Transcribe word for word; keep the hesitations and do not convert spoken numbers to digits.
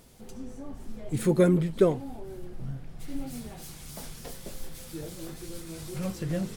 Il faut quand même du temps. Non, c'est bien.